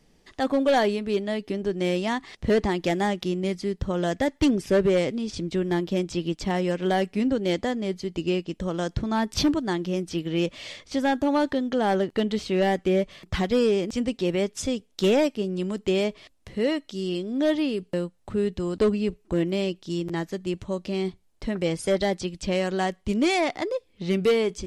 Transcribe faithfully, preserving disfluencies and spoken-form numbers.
다 공고라 인비는 균도네야 표탄 견나기 내주 토라다 띵서베 니 심주 난켄지기 차여라 균도네다 내주디게기 토라 투나 첨부 난켄지기 시자 통화 근글라 근주셔야데 다리 진드게베 치게기 니무데 벽이 응어리 구도 독입권에기 나저디 포겐 템베 세라직 제열라 디네 아니 림베